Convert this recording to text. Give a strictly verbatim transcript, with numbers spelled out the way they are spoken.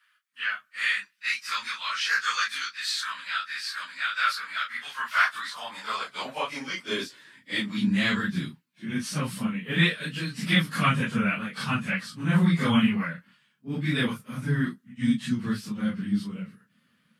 Yeah. And they tell me a lot of shit. They're like, dude, this is coming out, this is coming out, that's coming out. People from factories call me and they're like, don't fucking leak this. And we never do. Dude, it's so funny. And it, just to give content to that, like context, whenever we go anywhere, we'll be there with other YouTubers, celebrities, whatever.